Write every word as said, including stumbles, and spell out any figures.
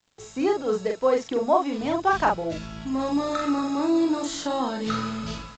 depois que o movimento acabou. Mamãe, mamãe, não chore.